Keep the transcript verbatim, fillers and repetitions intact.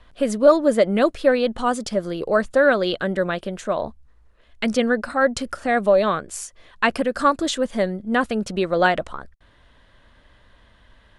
His will was at no period positively or thoroughly under my control. And in regard to clairvoyance, I could accomplish with him nothing to be relied upon.